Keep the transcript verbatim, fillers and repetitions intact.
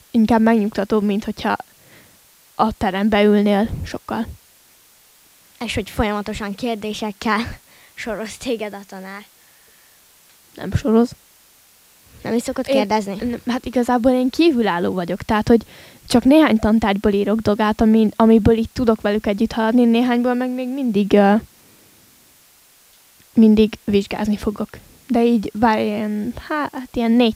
inkább megnyugtatóbb, mint hogyha a terembe ülnél sokkal. És hogy folyamatosan kérdésekkel soroz téged a tanár. Nem soroz. Nem is szokott kérdezni? Én, hát igazából én kívülálló vagyok, tehát hogy csak néhány tantárgyból írok dolgát, ami, amiből így tudok velük együtt haladni, néhányból meg még mindig uh, mindig vizsgázni fogok. De így vár ilyen, hát ilyen négy